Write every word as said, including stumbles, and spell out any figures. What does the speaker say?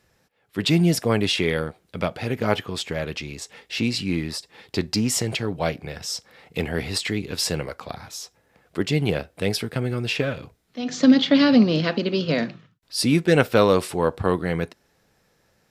Virginia's going to share about pedagogical strategies she's used to decenter whiteness in her history of cinema class. Virginia, thanks for coming on the show. Thanks so much for having me. Happy to be here. So you've been a fellow for a program at